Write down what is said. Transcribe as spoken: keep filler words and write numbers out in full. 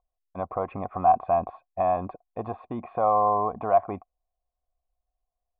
and approaching it from that sense. And it just speaks so directly